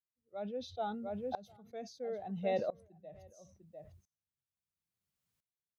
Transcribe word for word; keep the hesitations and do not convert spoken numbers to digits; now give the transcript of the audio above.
Rajasthan as professor and head of the D E F T S.